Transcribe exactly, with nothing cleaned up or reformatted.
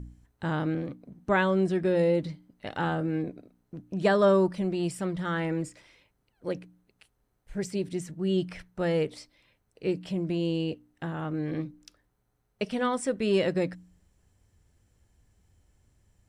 Um, browns are good. Um, yellow can be sometimes like perceived as weak, but it can be, um, it can also be a good